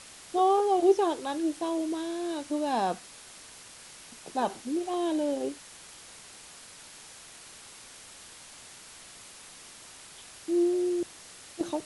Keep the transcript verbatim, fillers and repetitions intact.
เออเราฉากนั้นคือเศร้ามากคือแบบแบบไม่น่าเลยอืมคือเขา